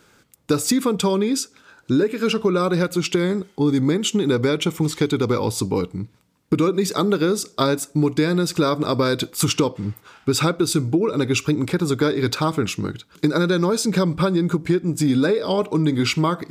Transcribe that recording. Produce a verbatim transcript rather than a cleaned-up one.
Das Ziel von Tony's, leckere Schokolade herzustellen und die Menschen in der Wertschöpfungskette dabei auszubeuten. Bedeutet nichts anderes, als moderne Sklavenarbeit zu stoppen, weshalb das Symbol einer gesprengten Kette sogar ihre Tafeln schmückt. In einer der neuesten Kampagnen kopierten sie Layout und den Geschmack